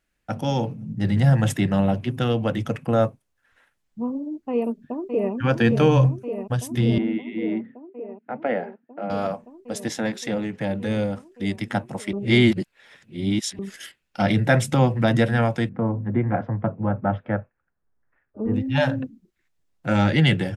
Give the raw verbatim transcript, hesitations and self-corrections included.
Aku jadinya mesti nolak gitu buat ikut klub. Oh, sayang sekali ya. Waktu itu mesti apa ya? eh, Mesti seleksi Olimpiade di tingkat provinsi. Di eh, intens tuh belajarnya waktu itu. Jadi nggak sempat buat basket. Jadinya Hmm, eh, ini deh.